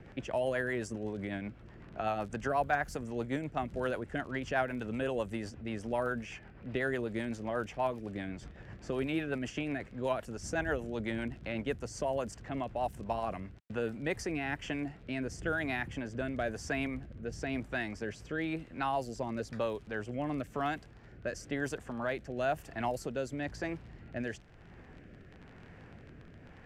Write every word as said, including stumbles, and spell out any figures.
reach all areas of the lagoon. Uh, the drawbacks of the lagoon pump were that we couldn't reach out into the middle of these, these large dairy lagoons and large hog lagoons. So we needed a machine that could go out to the center of the lagoon and get the solids to come up off the bottom. The mixing action and the stirring action is done by the same, the same things. There's three nozzles on this boat. There's one on the front that steers it from right to left and also does mixing, and there's